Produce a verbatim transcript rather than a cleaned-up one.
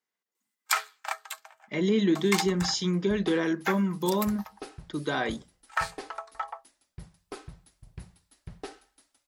Elle est le deuxième single de l'album Born to Die.